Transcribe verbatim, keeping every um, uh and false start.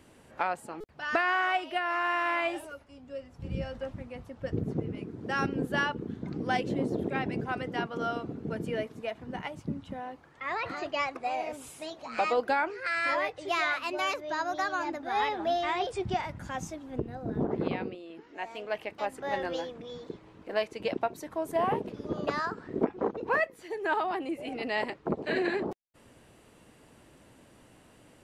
Awesome. Bye, Bye guys. I hope you enjoyed this video. Don't forget to put this big thumbs up, like, share, subscribe, and comment down below what you like to get from the ice cream truck. I like to get this. Bubble gum? I like to yeah, and there's bubble gum on the bottom. I like to get a classic vanilla. Yummy. Nothing like a classic vanilla. You like to get popsicle, Zach? No. What? No one is eating it.